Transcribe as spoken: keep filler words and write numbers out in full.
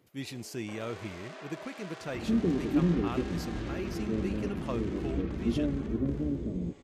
Vision C E O here with a quick invitation to become part of this amazing beacon of hope called Vision.